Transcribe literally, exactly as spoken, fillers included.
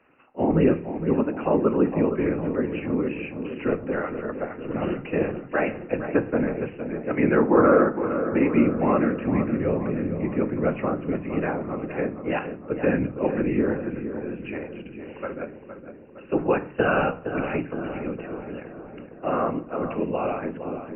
Only if only what they call Little Ethiopia is a very Jewish strip there on Fairfax when I was a kid. Right. And it's finished. I mean, there were maybe one or two Ethiopian Ethiopian restaurants we used to eat at when I was a kid. Yeah. But yeah. then over the years, it has changed quite a bit. Quite a bit. So what's uh, what high school did you go to over there? Um, I went to a lot of high schools.